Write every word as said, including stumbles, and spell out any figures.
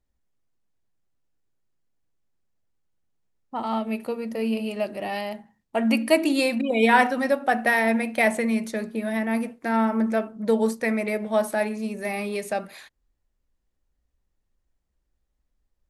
हाँ, मेरे को भी तो यही लग रहा है। और दिक्कत ये भी है यार, तुम्हें तो पता है मैं कैसे नेचर की हूँ, है ना, कितना मतलब दोस्त है मेरे, बहुत सारी चीजें हैं ये सब।